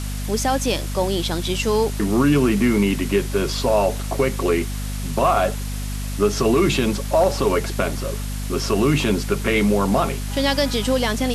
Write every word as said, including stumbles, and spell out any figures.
福消减供应商支出。We really do need to get this solved quickly, but the solution's also expensive. The solution's to pay more money. 专家更指出，两千